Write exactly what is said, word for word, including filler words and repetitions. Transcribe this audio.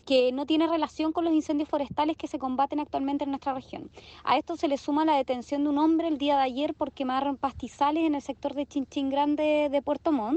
que no tiene relación con los incendios forestales que se combaten actualmente en nuestra región. A esto se le suma la detención de un hombre el día de ayer por quemar pastizales en el sector de Chinchín Grande de Puerto Montt.